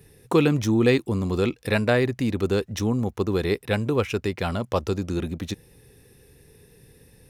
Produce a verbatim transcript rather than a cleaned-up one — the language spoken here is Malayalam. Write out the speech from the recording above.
ഇക്കൊല്ലം ജൂലൈ ഒന്ന് മുതൽ രണ്ടായിരത്തി ഇരുപത് ജൂൺ മുപ്പത് വരെ രണ്ട് വർഷത്തേക്കാണ് പദ്ധതി ദീർഘിപ്പിച്ചിട്ടുള്ളത്.